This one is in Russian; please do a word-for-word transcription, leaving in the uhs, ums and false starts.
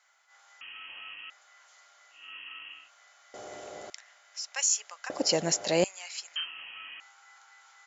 Спасибо. Как у тебя настроение, Афина?